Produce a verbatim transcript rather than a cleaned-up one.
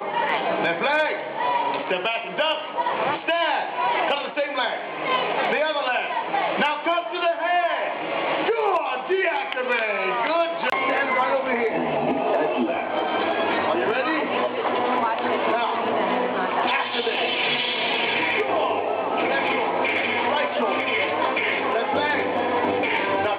Left leg. Step back and duck. Stand. Cut to the same leg. The other leg. Now cut to the head. Good. Deactivate. Good job. Stand right over here. Are you ready? Now, activate. Good. Left shoulder. Right shoulder. Left leg. Now